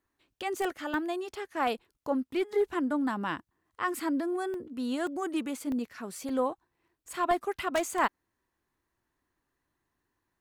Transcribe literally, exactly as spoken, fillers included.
Cancel खालामनायनि थाखाय complete refund दं नामा? आं सानदोंमोन बेयो गुदि बेसेननि खावसेल'। साबायखर थाबाय, सार।